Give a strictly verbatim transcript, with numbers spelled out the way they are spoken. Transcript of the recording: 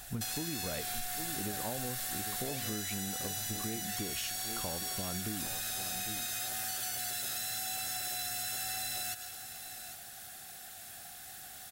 When fully ripe, it is almost a cold version of the great dish called fondue.